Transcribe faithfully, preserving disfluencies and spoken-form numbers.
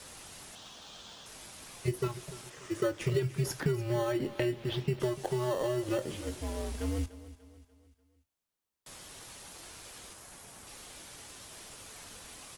Et ça, et ça, tu l'aimes plus que moi, et je sais pas quoi, oh, je, je, je,